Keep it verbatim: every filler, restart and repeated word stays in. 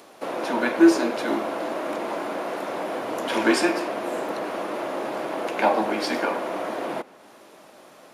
to witness and to, to visit a couple of weeks ago.